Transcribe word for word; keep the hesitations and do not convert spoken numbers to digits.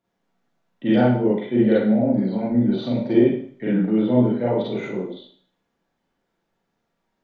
Il invoque également des ennuis de santé et le besoin de faire autre chose.